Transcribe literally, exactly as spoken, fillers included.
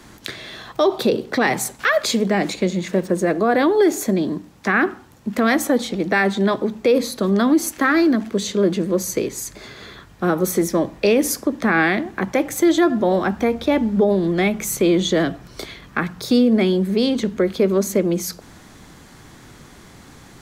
Ok, class, a atividade que a gente vai fazer agora é um listening, tá? Então, essa atividade, não, o texto não está aí na apostila de vocês. Uh, vocês vão escutar, até que seja bom, até que é bom, né? Que seja aqui, né, em vídeo, porque você me escuta.